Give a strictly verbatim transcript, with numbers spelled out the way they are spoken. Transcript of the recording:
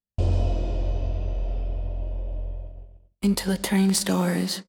Into the train stores.